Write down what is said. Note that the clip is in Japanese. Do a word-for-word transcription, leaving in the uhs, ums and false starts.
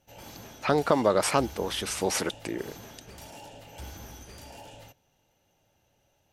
三冠馬がさん頭出走するっていう。